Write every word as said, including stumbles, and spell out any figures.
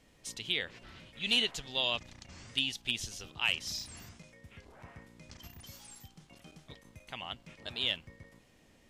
It's to here. You need it to blow up these pieces of ice. Oh, come on. Let me in.